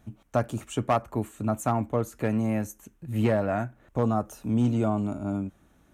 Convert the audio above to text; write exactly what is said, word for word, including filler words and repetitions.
Takich przypadków na całą Polskę nie jest wiele. Ponad milion